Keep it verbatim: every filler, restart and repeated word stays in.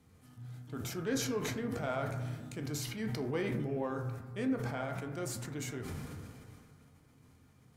The traditional canoe pack can distribute the weight more in the pack and does traditionally